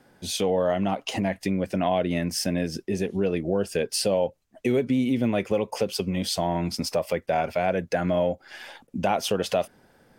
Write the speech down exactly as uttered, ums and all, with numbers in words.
or I'm not connecting with an audience, and is is it really worth it? So it would be even like little clips of new songs and stuff like that. If I had a demo, that sort of stuff.